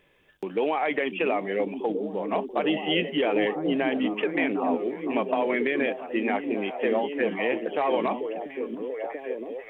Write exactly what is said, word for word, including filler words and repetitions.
လုံးဝအဲ့တိုင်းဖြစ်လာမယ်တော့မဟုတ်ဘူးပေါ့နော်ပါတီစီစီကလည်းညီနိုင်ပြီးဖြစ်နေတာကိုဒီမှာပါဝင်နေတဲ့ပညာရှင်တွေထည့်အောင်ထည့်မယ်တခြားပေါ့နော်